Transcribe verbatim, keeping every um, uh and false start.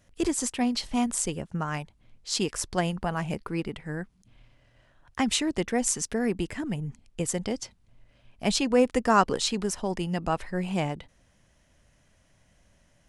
"It is a strange fancy of mine," she explained when I had greeted her. "I'm sure the dress is very becoming, isn't it?" And she waved the goblet she was holding above her head.